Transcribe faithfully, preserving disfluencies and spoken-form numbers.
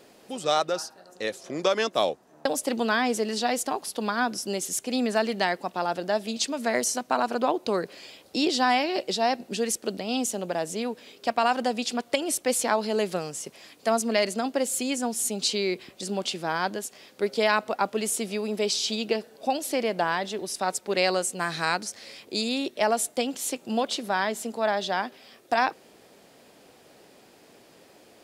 acusadas é fundamental. Então, os tribunais eles já estão acostumados, nesses crimes, a lidar com a palavra da vítima versus a palavra do autor. E já é, já é jurisprudência no Brasil que a palavra da vítima tem especial relevância. Então, as mulheres não precisam se sentir desmotivadas, porque a, a Polícia Civil investiga com seriedade os fatos por elas narrados e elas têm que se motivar e se encorajar para